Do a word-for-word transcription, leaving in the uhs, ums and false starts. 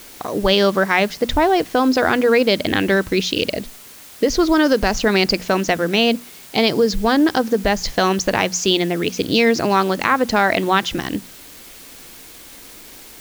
way overhyped, the Twilight films are underrated and underappreciated. This was one of the best romantic films ever made, and it was one of the best films that I've seen in the recent years, along with Avatar and Watchmen.